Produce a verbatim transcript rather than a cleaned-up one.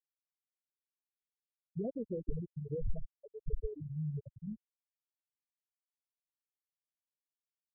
یادته که این میگفتم که